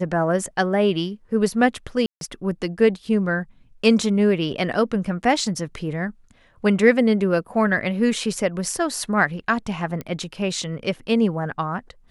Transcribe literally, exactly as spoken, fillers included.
Isabella's a lady who was much pleased with the good humor, ingenuity, and open confessions of Peter, when driven into a corner, and who she said was so smart he ought to have an education, if anyone ought.